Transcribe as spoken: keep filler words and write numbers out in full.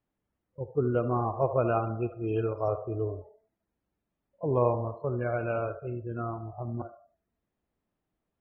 وكلما غفل عن ذكره الغافلون. اللهم صل على سيدنا محمد